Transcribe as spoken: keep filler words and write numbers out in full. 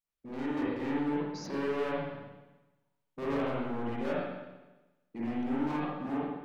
yerekeye Sera babahanurira ibinyoma mu